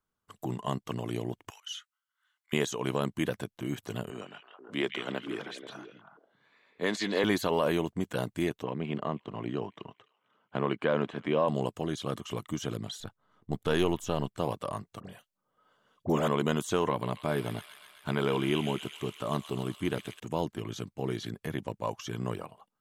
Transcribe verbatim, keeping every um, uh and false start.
kun Anton oli ollut pois. Mies oli vain pidätetty yhtenä yönä, viety hänen vierestään. Ensin Elisalla ei ollut mitään tietoa, mihin Anton oli joutunut. Hän oli käynyt heti aamulla poliisilaitoksella kyselemässä, mutta ei ollut saanut tavata Antonia. Kun hän oli mennyt seuraavana päivänä, hänelle oli ilmoitettu, että Anton oli pidätetty valtiollisen poliisin erivapauksien nojalla.